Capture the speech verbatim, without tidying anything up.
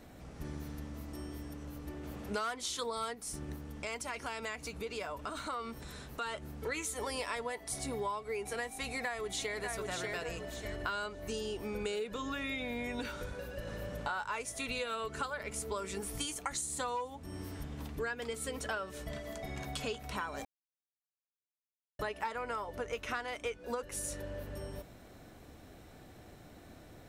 nonchalant, anticlimactic video. Um, but recently I went to Walgreens and I figured I would share this with everybody. Um, the Maybelline uh, Eye Studio Color Explosions. These are so reminiscent of Kate palette. Like, I don't know, but it kind of, it looks